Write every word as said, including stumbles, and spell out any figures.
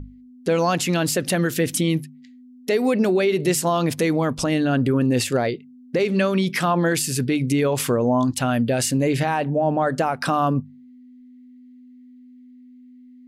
They're launching on September fifteenth. They wouldn't have waited this long if they weren't planning on doing this right. They've known e-commerce is a big deal for a long time, Dustin. They've had Walmart dot com